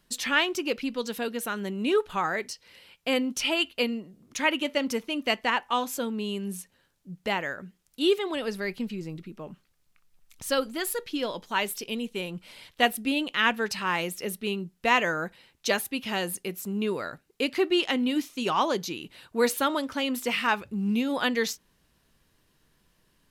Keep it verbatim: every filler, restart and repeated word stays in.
trying to get people to focus on the new part and take and try to get them to think that that also means better, even when it was very confusing to people. So this appeal applies to anything that's being advertised as being better just because it's newer. It could be a new theology where someone claims to have new understanding